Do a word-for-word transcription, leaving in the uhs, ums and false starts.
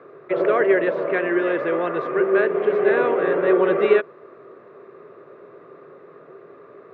Great start here. The Essex County Relays, they won the sprint med just now, and they won a D M.